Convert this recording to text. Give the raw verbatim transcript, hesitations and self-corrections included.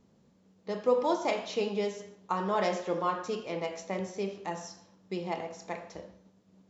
the proposed Act changes are not as dramatic and extensive as we had expected